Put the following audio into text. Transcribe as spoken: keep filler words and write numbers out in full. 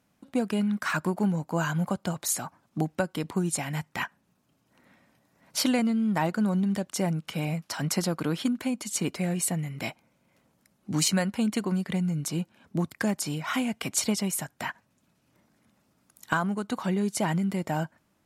벽엔 가구고 뭐고 아무것도 없어 못밖에 보이지 않았다. 실내는 낡은 원룸답지 않게 전체적으로 흰 페인트 칠이 되어 있었는데 무심한 페인트공이 그랬는지 못까지 하얗게 칠해져 있었다. 아무것도 걸려있지 않은 데다